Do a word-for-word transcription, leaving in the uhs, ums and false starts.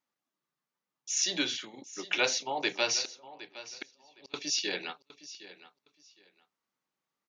Ci-dessous, le classement des passeurs officiels.